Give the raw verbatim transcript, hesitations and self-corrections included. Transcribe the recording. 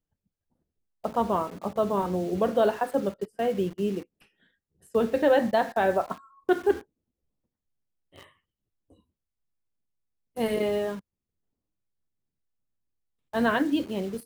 آه طبعًا، آه طبعًا، وبرضه على حسب ما بتدفعي بييجي لِك، بس هو الفكرة بقى الدفع بقى. آآ أنا عندي يعني بُصّي